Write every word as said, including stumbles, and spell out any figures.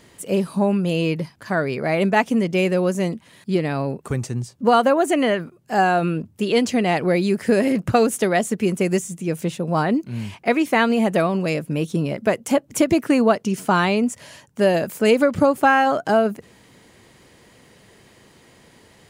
It's a homemade curry, right? And back in the day, there wasn't, you know... Quinton's. Well, there wasn't a um, the internet where you could post a recipe and say, this is the official one. Mm. Every family had their own way of making it. But t- typically what defines the flavor profile of